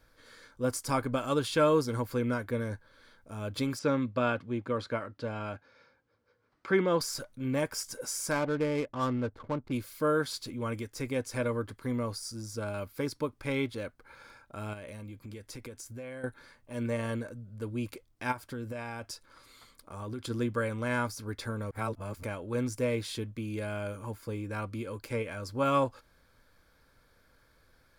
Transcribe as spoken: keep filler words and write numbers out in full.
let's talk about other shows, and hopefully I'm not going to uh, jinx them, but we've of course got uh, Primos next Saturday on the twenty-first. You want to get tickets, head over to Primos's uh, Facebook page, at, uh, and you can get tickets there. And then the week after that, uh, Lucha Libre and Laughs, the return of Halloween Wednesday should be, uh, hopefully that'll be okay as well.